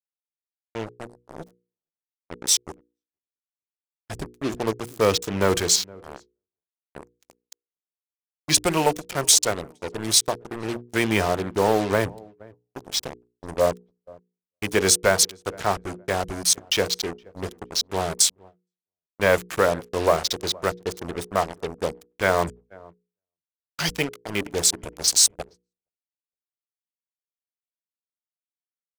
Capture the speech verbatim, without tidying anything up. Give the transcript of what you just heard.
I think he was one of the first to notice. You spend a lot of time standing up and you stop putting Vimian in your rent. He did his best for Kapu Gabu's suggestive, mischievous glance. Nev crammed the last of his breakfast into his mouth and gulped down. I think I need to go see what this is.